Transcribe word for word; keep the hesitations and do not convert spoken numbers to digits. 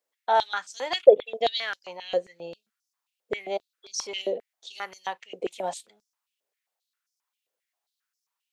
ああ、まあ、それだと近所迷惑にならずに、全然練習気兼ねなくできますね。